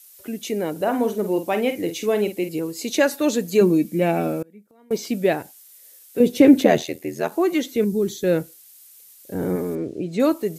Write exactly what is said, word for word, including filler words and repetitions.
включена, да, можно было понять, для чего они это делают. Сейчас тоже делают для рекламы себя. То есть чем чаще ты заходишь, тем больше э, идет